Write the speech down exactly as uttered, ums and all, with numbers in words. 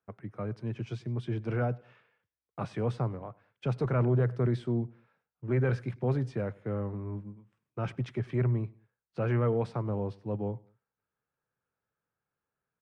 Napríklad je to niečo, čo si musíš držať asi osamela. Častokrát ľudia, ktorí sú v líderských pozíciách na špičke firmy, zažívajú osamelosť, lebo